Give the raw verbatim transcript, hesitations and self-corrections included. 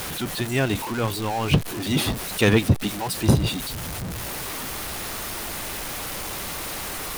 d'obtenir les couleurs orange vifs qu'avec des pigments spécifiques.